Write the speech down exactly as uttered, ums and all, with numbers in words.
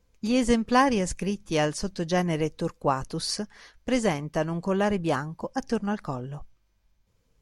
Gli esemplari ascritti al sottogenere Torquatus presentano un collare bianco attorno al collo.